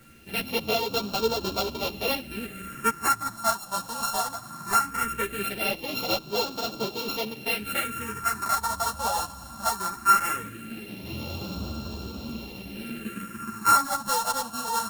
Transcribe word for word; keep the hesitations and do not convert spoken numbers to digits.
Transportation